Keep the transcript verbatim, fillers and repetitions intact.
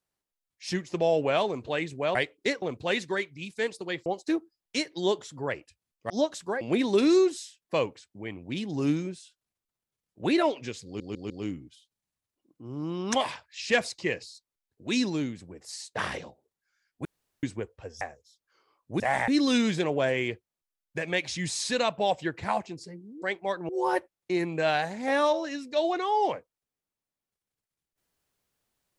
shoots the ball well and plays well, right? It and plays great defense the way he wants to. It looks great. Right? Looks great. When we lose, folks, when we lose, we don't just lo- lo- lose. Mwah! Chef's kiss. We lose with style. We lose with pizzazz. We, we lose in a way that makes you sit up off your couch and say, Frank Martin, what in the hell is going on?